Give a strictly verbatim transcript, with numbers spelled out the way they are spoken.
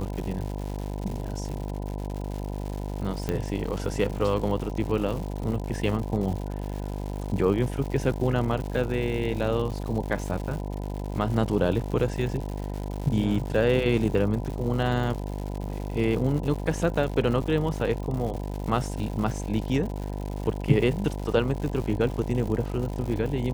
que tienen. Ya, sí. No sé si, o sea, si has probado como otro tipo de helado, unos que se llaman como Jorgenfruit, que sacó una marca de helados como casata, más naturales por así decir, y Ya. trae literalmente como una eh, un, un casata, pero no cremosa, es como más, más líquida, porque es Ujú. tr- totalmente tropical, pues tiene puras frutas tropicales y es